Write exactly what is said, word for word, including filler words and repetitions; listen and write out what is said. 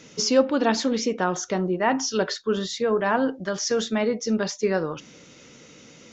La Comissió podrà sol·licitar als candidats l'exposició oral dels seus mèrits investigadors.